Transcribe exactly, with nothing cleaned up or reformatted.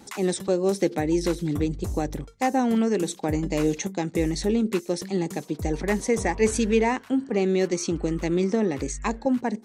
en los Juegos de París dos mil veinticuatro. Cada uno de los cuarenta y ocho campeones olímpicos en la capital francesa recibirá un premio de cincuenta mil dólares a compartir